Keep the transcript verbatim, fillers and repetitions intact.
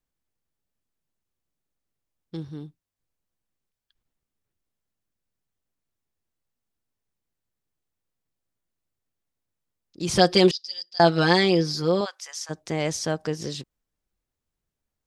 Ujú. E só temos de tratar bem os outros, é só, é só coisas.